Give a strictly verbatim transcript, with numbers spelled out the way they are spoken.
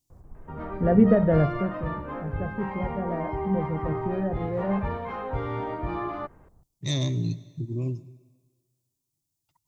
L'hàbitat de l'espècie està associat a la vegetació de ribera.